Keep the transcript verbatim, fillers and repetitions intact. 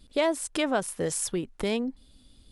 Yes, give us this, sweet thing.